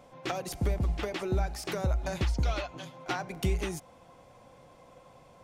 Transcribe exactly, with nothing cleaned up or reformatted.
All this paper, paper like a scholar, eh. I be getting